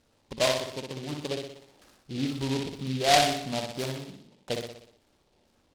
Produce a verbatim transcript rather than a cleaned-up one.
пытался что-то высрать, лишь бы вы посмеялись над тем, как